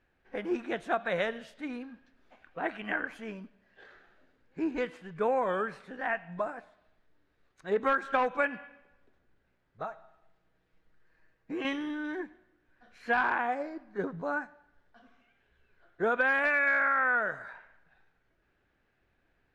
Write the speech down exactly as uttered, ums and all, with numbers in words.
and he gets up ahead of steam like you never seen. He hits the doors to that bus. They burst open, but inside the bus, the bear